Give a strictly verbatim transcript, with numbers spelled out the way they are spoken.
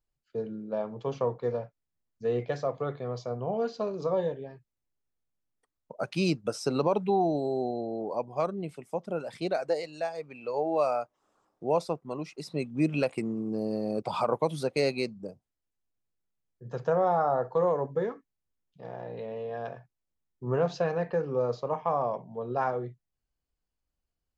في المطوشة وكده، زي كأس أفريقيا مثلا. هو لسه صغير يعني. اكيد، بس اللي برضو ابهرني في الفتره الاخيره اداء اللاعب اللي هو وسط ملوش اسم كبير، لكن آه، تحركاته ذكيه جدا. أنت بتتابع كرة أوروبية؟ يعني يعني المنافسة هناك الصراحة مولعة أوي.